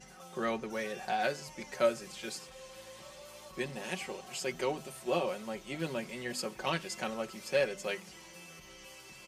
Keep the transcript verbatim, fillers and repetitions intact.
grow the way it has is because it's just been natural. Just like go with the flow, and like even like in your subconscious, kind of like you said, it's like